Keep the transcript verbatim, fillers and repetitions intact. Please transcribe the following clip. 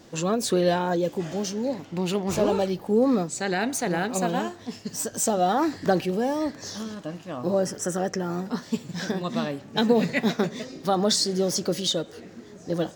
Joanne Souela Yacoub, bonjour. Bonjour, bonjour. Salam alaikum. Salam, salam, ça va ça, ça va, dankjewel. Ah, dankjewel. Ouais, ça, ça s'arrête là. Hein. Moi, pareil. Ah bon. Enfin, moi, je suis dit aussi coffee shop. Mais voilà.